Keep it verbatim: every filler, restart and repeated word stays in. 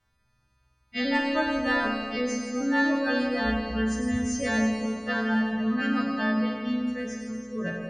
En la actualidad es una localidad residencial dotada de una notable infraestructura.